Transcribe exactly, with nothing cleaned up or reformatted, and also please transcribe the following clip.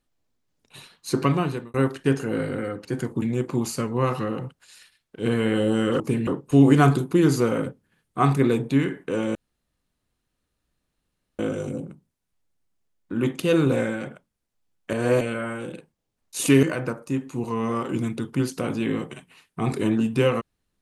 Cependant, j'aimerais peut-être euh, peut-être coordonner pour savoir, euh, euh, pour une entreprise, euh, entre les deux, euh, euh, lequel euh, est serait adapté pour euh, une entreprise, c'est-à-dire euh, entre un leader